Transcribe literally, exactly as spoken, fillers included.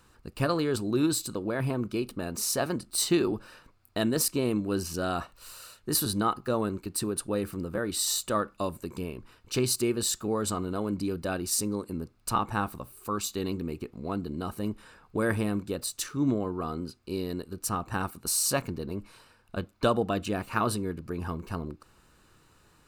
The Kettleers lose to the Wareham Gatemen seven to two, and this game was uh, this was not going to its way from the very start of the game. Chase Davis scores on an Owen Diodati single in the top half of the first inning to make it one to nothing. Wareham gets two more runs in the top half of the second inning, a double by Jack Hausinger to bring home Kellum.